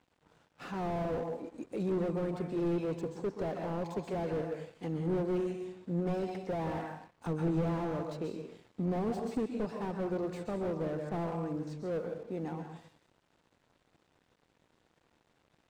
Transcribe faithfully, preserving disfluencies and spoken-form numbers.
how you were going to be able to put that all together and really make that a reality. Most people have a little trouble there following through, you know.